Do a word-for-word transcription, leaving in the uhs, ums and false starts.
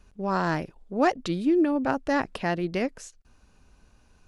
Why, what do you know about that, Caddy Dix?